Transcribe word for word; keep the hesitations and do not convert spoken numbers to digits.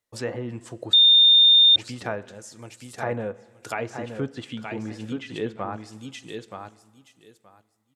sehr heldenfokussiert. Man spielt halt, also man spielt keine dreißig, vierzig Figuren, wie es in Legion ist. Man hat